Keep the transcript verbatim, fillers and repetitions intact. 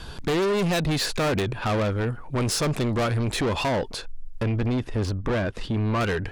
Barely had he started, however, when something brought him to a halt, and beneath his breath he muttered